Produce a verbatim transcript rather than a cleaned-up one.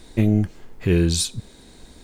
his